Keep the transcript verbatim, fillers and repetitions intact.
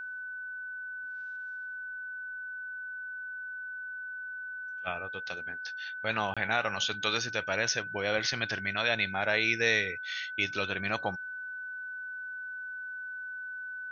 Claro, totalmente. Bueno, Genaro, no sé entonces si te parece, voy a ver si me termino de animar ahí de y lo termino con